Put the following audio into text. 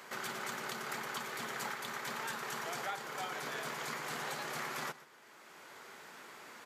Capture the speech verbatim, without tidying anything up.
Drop your phone in there.